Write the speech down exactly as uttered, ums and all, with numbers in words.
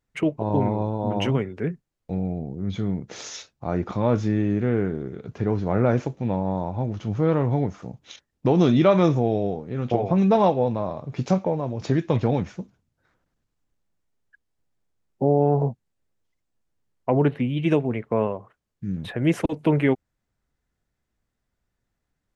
조금 어, 문제가 있는데? 어, 요즘, 아, 이 강아지를 데려오지 말라 했었구나 하고 좀 후회를 하고 있어. 너는 일하면서 이런 좀 어, 황당하거나 귀찮거나 뭐 재밌던 경험 있어? 어, 아무래도 일이다 보니까 음. 재밌었던 기억,